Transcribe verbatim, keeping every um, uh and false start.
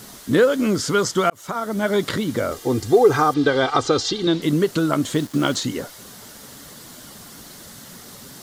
Nirgends wirst du erfahrenere Krieger und wohlhabendere Assassinen in Mittelland finden als hier.